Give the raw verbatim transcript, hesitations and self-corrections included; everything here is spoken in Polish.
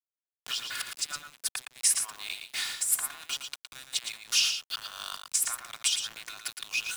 specjalnym swojej stronie i stawiam, że to będzie już standard przynajmniej dla tych dużych